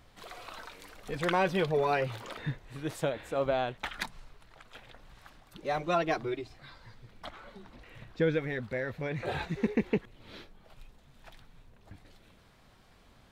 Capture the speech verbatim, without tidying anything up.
This reminds me of Hawaii. This sucks so bad. Yeah, I'm glad I got booties. Joe's over here barefoot.